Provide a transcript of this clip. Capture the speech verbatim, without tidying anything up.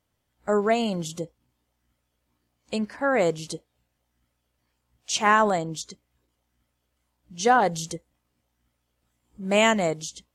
arranged, encouraged, challenged, judged, managed,